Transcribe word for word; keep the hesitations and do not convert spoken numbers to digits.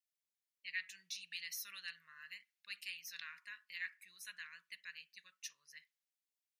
È raggiungibile solo dal mare poiché isolata e racchiusa da alte pareti rocciose.